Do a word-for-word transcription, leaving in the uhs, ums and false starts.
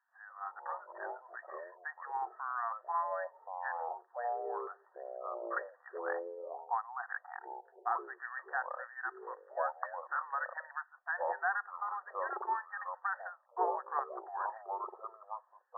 uh, the process. We thank you all for uh, following and hopefully for listening uh, previously on Letterkenny. Last week we recapped and reviewed episode four of season seven, Letterkenny versus Penny, and that episode was a unicorn getting smashes all across the board.